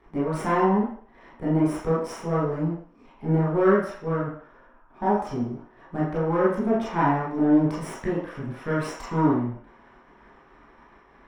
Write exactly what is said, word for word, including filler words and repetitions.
They were silent, then they spoke slowly, and their words were halting, like the words of a child learning to speak for the first time.